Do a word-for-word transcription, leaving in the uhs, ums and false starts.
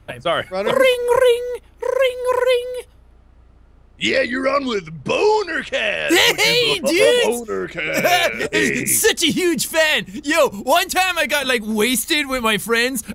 Sorry. Runner. Ring, ring, ring, ring. Yeah, you're on with Boner Cat. Hey, dude! Boner Cat. Hey. Such a huge fan. Yo, one time I got like wasted with my friends.